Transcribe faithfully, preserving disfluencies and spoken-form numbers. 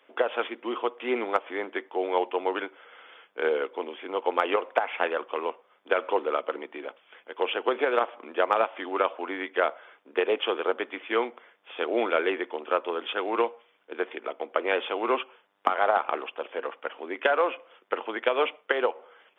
casa si tu hijo tiene un accidente con un automóvil eh, conduciendo con mayor tasa de alcohol, de alcohol de la permitida. En consecuencia de la llamada figura jurídica derecho de repetición, según la ley de contrato del seguro, es decir, la compañía de seguros pagará a los terceros perjudicados, perjudicados, pero